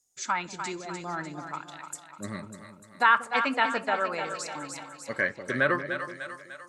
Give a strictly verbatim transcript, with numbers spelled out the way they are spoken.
trying to do and learn in the project. Mm-hmm. That's, I think that's a better way to explain it. Okay. The meta